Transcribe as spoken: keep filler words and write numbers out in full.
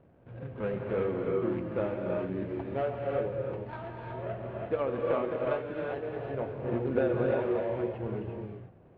Franco, Sultan,